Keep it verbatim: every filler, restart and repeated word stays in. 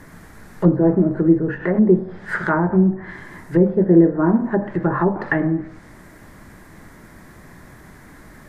und sollten uns sowieso ständig fragen, welche Relevanz hat überhaupt ein